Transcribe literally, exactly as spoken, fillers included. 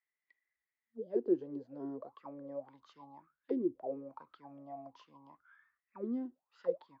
Я даже не знаю, какие у меня увлечения. Я не помню, какие у меня мучения. У меня всякие.